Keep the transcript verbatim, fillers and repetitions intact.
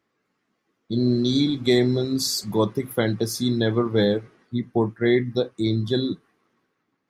In Neil Gaiman's gothic fantasy "Neverwhere", he portrayed the angel